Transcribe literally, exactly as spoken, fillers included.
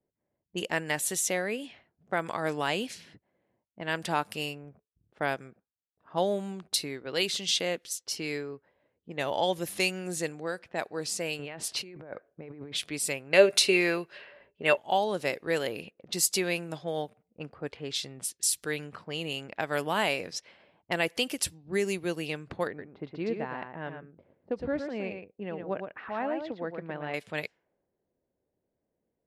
the unnecessary from our life. And I'm talking from home to relationships to, you know, all the things in work that we're saying yes to, but maybe we should be saying no to, you know, all of it really. Just doing the whole, in quotations, spring cleaning of our lives. And I think it's really, really important to, to do, do that. that. Um, so, so personally, you know, you know what, how, how I like to work in my life when it